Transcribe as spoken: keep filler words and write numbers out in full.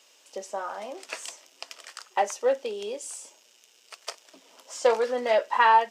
designs. As for these, so were the notepads